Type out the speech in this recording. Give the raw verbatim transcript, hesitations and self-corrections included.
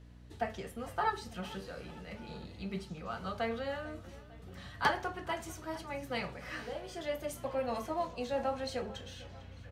Tak jest, no staram się troszczyć o innych i, i być miła, no także... Ale to pytajcie, słuchajcie moich znajomych. Wydaje mi się, że jesteś spokojną osobą i że dobrze się uczysz.